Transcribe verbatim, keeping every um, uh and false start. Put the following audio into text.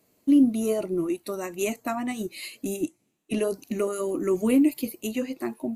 el invierno y todavía estaban ahí. Y, y lo, lo, lo bueno es que ellos están